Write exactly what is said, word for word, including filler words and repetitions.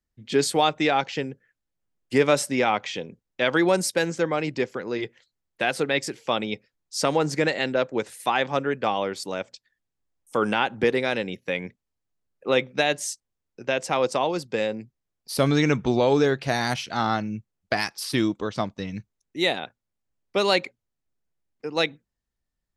Just want the auction. Give us the auction. Everyone spends their money differently. That's what makes it funny. Someone's going to end up with five hundred dollars left for not bidding on anything. Like that's, that's how it's always been. Someone's going to blow their cash on bat soup or something. Yeah. But like, like